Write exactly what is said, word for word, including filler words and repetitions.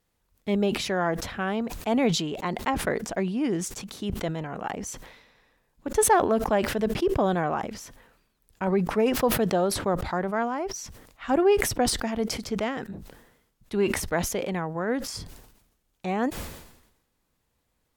and make sure our time, energy, and efforts are used to keep them in our lives. What does that look like for the people in our lives? Are we grateful for those who are part of our lives? How do we express gratitude to them? Do we express it in our words? And